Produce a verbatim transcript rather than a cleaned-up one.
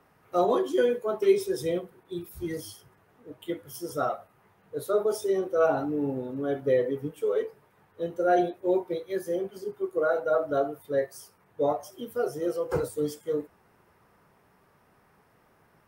Aonde eu encontrei esse exemplo e fiz o que eu precisava? É só você entrar no, no WebDev vinte e oito, entrar em Open Exemplos e procurar www.flexbox e fazer as alterações que eu